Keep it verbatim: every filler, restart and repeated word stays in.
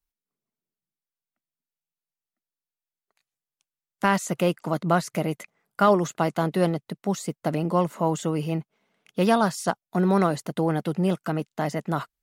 Päässä keikkuvat baskerit, kauluspaitaan työnnetty pussittaviin golfhousuihin ja jalassa on monoista tuunatut nilkkamittaiset nahk-